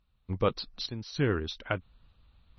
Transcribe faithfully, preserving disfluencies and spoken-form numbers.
but sincerest ad